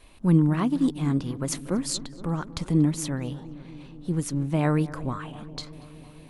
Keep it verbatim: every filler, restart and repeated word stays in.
When Raggedy Andy was first brought to the nursery, he was very quiet.